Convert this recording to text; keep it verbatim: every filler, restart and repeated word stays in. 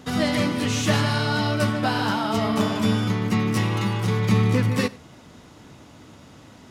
things to shout about.